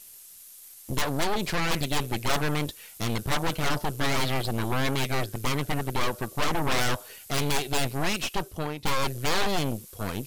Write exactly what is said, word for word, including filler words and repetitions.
They're really trying to give the government and the public health advisors and the lawmakers the benefit of the doubt for quite a while, and they, they've reached a point, at varying points,